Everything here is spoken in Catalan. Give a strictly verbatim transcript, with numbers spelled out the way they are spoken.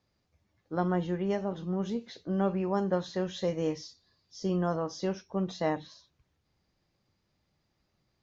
La majoria dels músics no viuen dels seus C Ds, sinó dels seus concerts.